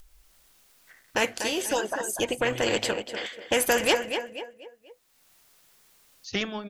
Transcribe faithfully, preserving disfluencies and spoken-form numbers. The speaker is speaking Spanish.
Aquí son las siete y cuarenta y ocho. ¿Estás bien? Sí, muy